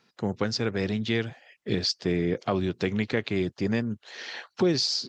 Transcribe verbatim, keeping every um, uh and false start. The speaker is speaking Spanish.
como pueden ser Behringer, este, Audio-Técnica, que tienen, pues,